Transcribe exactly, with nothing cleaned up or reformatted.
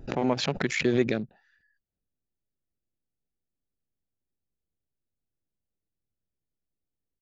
information que tu es vegan.